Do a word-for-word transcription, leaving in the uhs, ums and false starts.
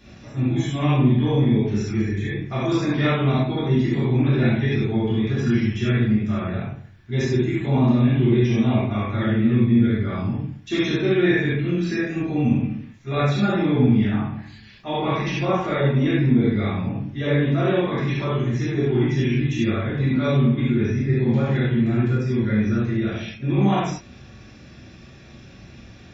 în unsprezece anului două mii optsprezece, a fost încheiat un acord de echipă comună de anchetă cu autoritățile judiciare din Italia, respectiv Comandamentul Regional al Carabinierului din Bergamo, cercetările efectuându-se în comun. La acțiunea din România au participat carabinieri din Bergamo, iar în Italia au participat ofițeri de poliție judiciară din cadrul grupului găsit de combaterea criminalității organizate Iași. În urma